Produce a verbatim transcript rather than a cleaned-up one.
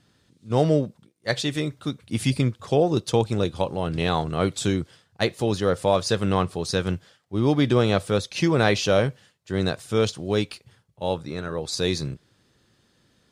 normal. Actually, if you can, if you can call the Talking League hotline now on oh two, eight four oh five, seven nine four seven, we will be doing our first Q and A show during that first week of the N R L season.